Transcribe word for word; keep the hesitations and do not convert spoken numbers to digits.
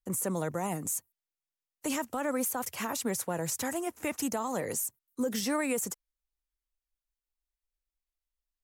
and similar brands. They have buttery soft cashmere sweaters starting at fifty dollars, luxurious